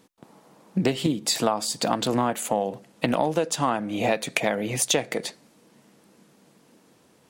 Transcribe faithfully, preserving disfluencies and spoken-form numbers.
The heat lasted until nightfall, and all that time he had to carry his jacket.